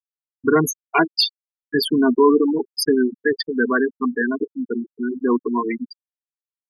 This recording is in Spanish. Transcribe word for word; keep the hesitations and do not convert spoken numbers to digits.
Brands Hatch es un autódromo sede de varios campeonatos internacionales de automóviles.